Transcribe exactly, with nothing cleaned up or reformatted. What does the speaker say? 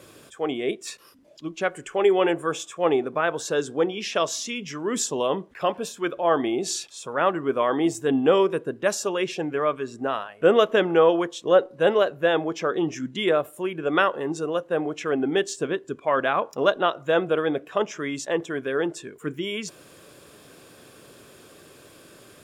twenty-eight. Luke chapter twenty-one and verse twenty, the Bible says, "When ye shall see Jerusalem compassed with armies, surrounded with armies, then know that the desolation thereof is nigh. Then let them know which let, then let them which are in Judea flee to the mountains, and let them which are in the midst of it depart out, and let not them that are in the countries enter thereinto. For these